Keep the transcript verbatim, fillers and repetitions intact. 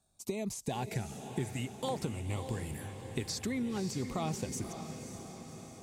Stamps dot com is the ultimate no-brainer. It streamlines your processes,